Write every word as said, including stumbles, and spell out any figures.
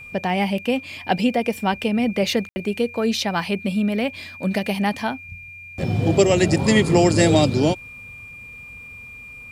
बताया है कि अभी तक इस वाक़े में दहशतगर्दी के कोई शवाहिद नहीं मिले। उनका कहना था ऊपर वाले जितने भी फ्लोर्स हैं वहाँ धुआं